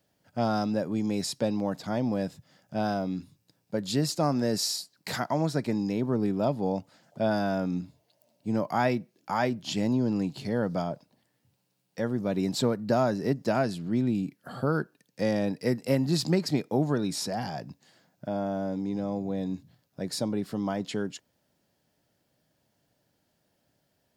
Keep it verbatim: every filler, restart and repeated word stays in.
um, that we may spend more time with. Um, but just on this almost like a neighborly level, um, you know, I I genuinely care about everybody. And so it does, it does really hurt. And it and just makes me overly sad, um, you know, when like somebody from my church